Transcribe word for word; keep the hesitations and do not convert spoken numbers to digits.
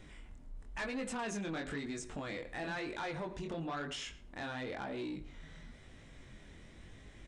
I mean, it ties into my previous point, and I, I hope people march, and I, I